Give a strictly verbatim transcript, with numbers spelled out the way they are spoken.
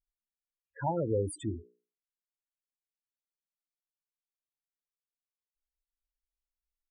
Kara rose too.